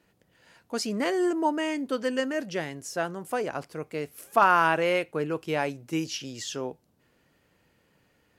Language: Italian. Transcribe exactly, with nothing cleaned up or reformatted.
Così nel momento dell'emergenza non fai altro che fare quello che hai deciso.